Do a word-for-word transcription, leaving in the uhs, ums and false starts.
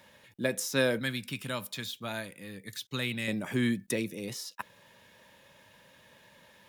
let's uh, maybe kick it off just by uh, explaining who Dave is.